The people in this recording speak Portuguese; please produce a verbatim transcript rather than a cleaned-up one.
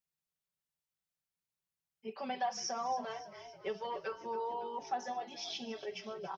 recomendação, né? Eu vou, eu vou fazer uma listinha para te mandar.